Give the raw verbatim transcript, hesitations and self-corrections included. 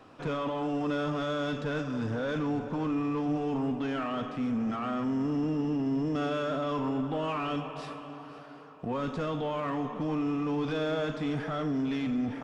ترونها تذهل كل مرضعة عما أرضعت وتضع كل ذات حمل